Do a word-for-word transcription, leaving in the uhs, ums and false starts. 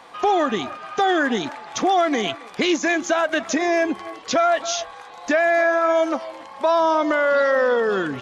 forty, thirty, twenty. He's inside the ten. Touchdown, Bombers!